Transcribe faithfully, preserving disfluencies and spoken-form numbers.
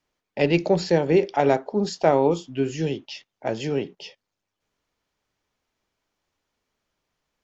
Elle est conservée à la Kunsthaus de Zurich, à Zurich.